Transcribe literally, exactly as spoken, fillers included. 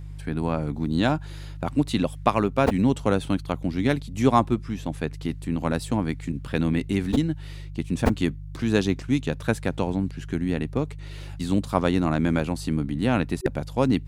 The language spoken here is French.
suédois Gunilla. Par contre, il ne leur parle pas d'une autre relation extra-conjugale qui dure un peu plus, en fait, qui est une relation avec une prénommée Evelyn, qui est une femme qui est plus âgée que lui, qui a treize quatorze ans de plus que lui à l'époque. Ils ont travaillé dans la même agence immobilière, elle était sa patronne, et